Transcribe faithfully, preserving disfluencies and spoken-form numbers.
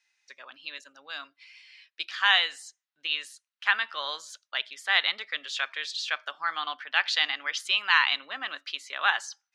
ago when he was in the womb, because these chemicals, like you said, endocrine disruptors, disrupt the hormonal production. And we're seeing that in women with P C O S.